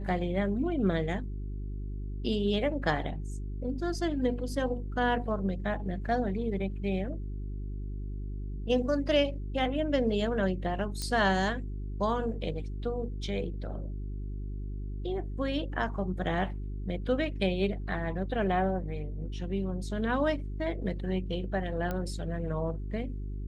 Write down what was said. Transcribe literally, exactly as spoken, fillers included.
calidad muy mala y eran caras. Entonces me puse a buscar por Mercado Libre, creo, y encontré que alguien vendía una guitarra usada con el estuche y todo. Y me fui a comprar, me tuve que ir al otro lado de, yo vivo en zona oeste, me tuve que ir para el lado de zona norte,